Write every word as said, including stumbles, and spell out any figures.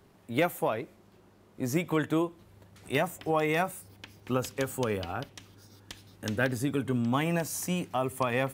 Fy is equal to Fyf plus Fyr, and that is equal to minus C alpha f